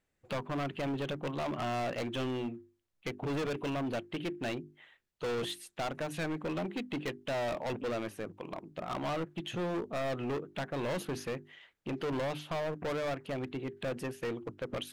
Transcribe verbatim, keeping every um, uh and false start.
তখন আর কি আমি যেটা করলাম, একজনকে খুঁজে বের করলাম যার টিকিট নাই। তো তার কাছে আমি করলাম কি টিকিটটা অল্প দামে সেল করলাম। তো আমার কিছু টাকা লস হয়েছে, কিন্তু লস হওয়ার পরেও আর কি আমি টিকিটটা যে সেল করতে পারছি